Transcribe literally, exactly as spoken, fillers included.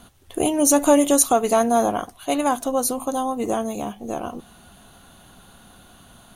تو این روزا کاری جز خوابیدن ندارم. خیلی وقتا با زور خودمو بیدار نگه میدارم.